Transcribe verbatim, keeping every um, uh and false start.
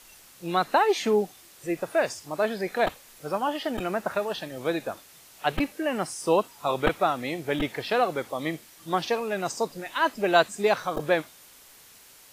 מתישהו זה יתפס, מתישהו זה יקרה. וזה משהו שאני לומד את החבר'ה שאני עובד איתם. עדיף לנסות הרבה פעמים ולהיכשל הרבה פעמים, מאשר לנסות מעט ולהצליח הרבה.